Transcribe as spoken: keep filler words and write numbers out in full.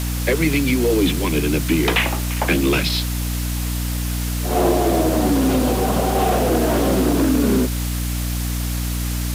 Everything you always wanted in a beer, and less.